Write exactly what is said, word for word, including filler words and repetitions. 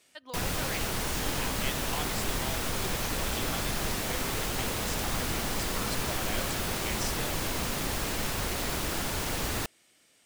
Lord of the Rings. And obviously, all of the trilogy, obviously, everything was first brought out, and still